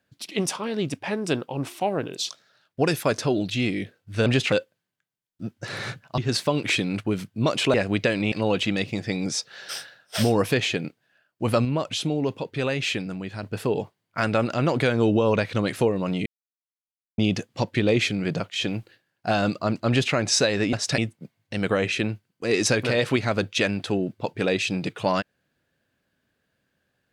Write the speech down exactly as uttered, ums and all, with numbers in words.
entirely dependent on foreigners. What if I told you that I'm just trying to, has functioned with much less, yeah, we don't need technology making things more efficient, with a much smaller population than we've had before. And I'm, I'm not going all World Economic Forum on you. Need population reduction. Um, I'm, I'm just trying to say that yes, need immigration. It's okay no. if we have a gentle population decline.